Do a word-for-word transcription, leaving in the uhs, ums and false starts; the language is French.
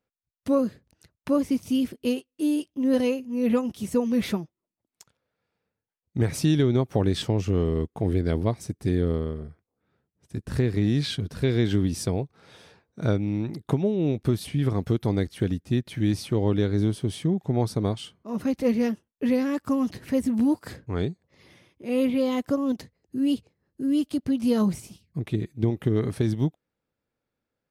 po- positif et ignorer les gens qui sont méchants. Merci Léonore pour l'échange euh, qu'on vient d'avoir. C'était, euh, c'était très riche, très réjouissant. Euh, comment on peut suivre un peu ton actualité? Tu es sur les réseaux sociaux? Comment ça marche? En fait, j'ai, j'ai un compte Facebook. Oui. Et j'ai un compte oui, Wikipédia aussi. Ok, donc euh, Facebook,